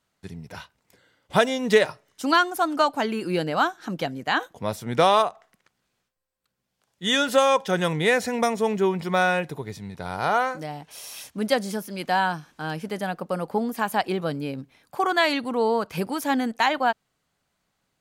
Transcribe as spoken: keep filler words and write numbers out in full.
드립니다. 환인제약 중앙선거관리위원회와 함께합니다. 고맙습니다. 이윤석 전영미의 생방송 좋은 주말 듣고 계십니다. 네, 문자 주셨습니다. 아, 휴대전화 끝번호 공사사일 번님. 코로나십구로 대구 사는 딸과